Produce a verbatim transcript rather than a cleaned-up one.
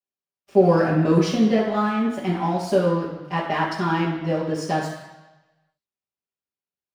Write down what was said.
for emotion deadlines, and also at that time, they'll discuss